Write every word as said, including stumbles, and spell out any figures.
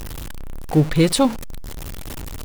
Gruppetto